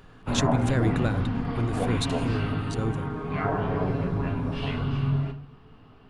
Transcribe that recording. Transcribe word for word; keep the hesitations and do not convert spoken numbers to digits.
I shall be very glad when the first hearing is over.